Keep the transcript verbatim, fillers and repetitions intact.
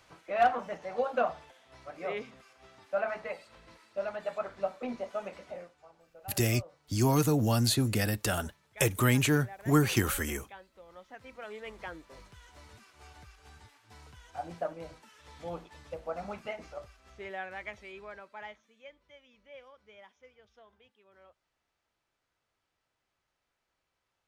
Quedamos de segundo. Por Dios. Sí. Solamente, solamente por los pinches zombies que se amontonaron. Day, you're the ones who get it done. At Grainger, we're here for you. No sé a ti, pero a mí me encantó. A mí también. Muy, te pone muy tenso. Sí, la verdad que sí. Bueno, para el siguiente video del asedio zombie, que bueno...